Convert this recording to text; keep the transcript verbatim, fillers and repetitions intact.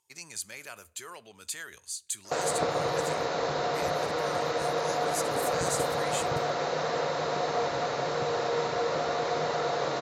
Seating is made out of durable materials to last and grow with you. And with fast, free shipping.